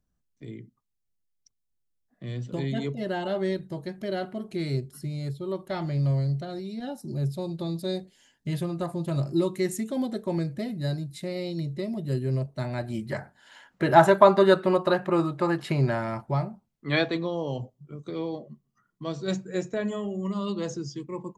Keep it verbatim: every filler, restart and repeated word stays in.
Sí, eso, Toca y yo, esperar a ver, toca esperar porque si eso lo cambia en noventa días, eso entonces, eso no está funcionando. Lo que sí, como te comenté, ya ni Chain ni Temo, ya ellos no están allí ya. Pero ¿hace cuánto ya tú no traes productos de China, Juan? yo ya tengo, yo creo, más este, este año una o dos veces, yo creo que fue